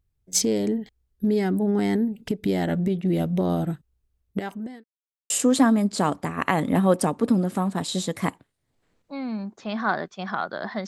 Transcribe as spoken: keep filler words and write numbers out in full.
Acel mia abungwen ki piero abic wi aboro. Dok ben 书上面找答案，然后找不同的方法试试看。嗯，挺好的，挺好的，很